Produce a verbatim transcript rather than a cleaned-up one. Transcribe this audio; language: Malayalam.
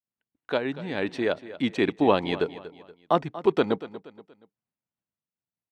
കഴിഞ്ഞയാഴ്ചയാ ഈ ചെരുപ്പ് വാങ്ങിയത്. അതിപ്പോ തന്നെ